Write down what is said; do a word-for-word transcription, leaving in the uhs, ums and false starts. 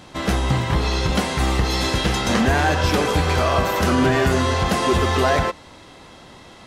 And I drove the car for the man with the black